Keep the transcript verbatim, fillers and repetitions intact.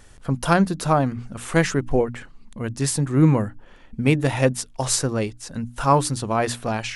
From time to time, a fresh report or a distant rumor made the heads oscillate and thousands of eyes flash.